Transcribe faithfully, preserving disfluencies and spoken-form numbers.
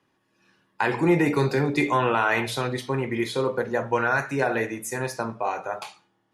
Alcuni dei contenuti online sono disponibili solo per gli abbonati alla edizione stampata.